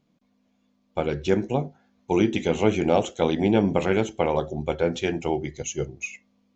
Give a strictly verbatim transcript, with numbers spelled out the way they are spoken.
Per exemple, polítiques regionals que eliminen barreres per a la competència entre ubicacions.